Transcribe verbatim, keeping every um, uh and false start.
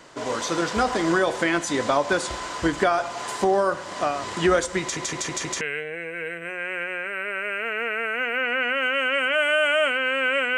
So there's nothing real fancy about this. We've got four uh, U S B two.